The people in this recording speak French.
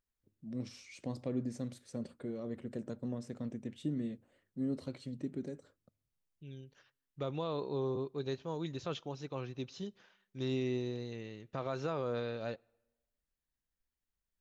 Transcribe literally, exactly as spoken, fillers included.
Bon, je je pense pas le dessin parce que c'est un truc euh, avec lequel tu as commencé quand tu étais petit, mais une autre activité peut-être? Hmm. Bah moi, ho- honnêtement, oui, le dessin, j'ai commencé quand j'étais petit, mais par hasard, euh,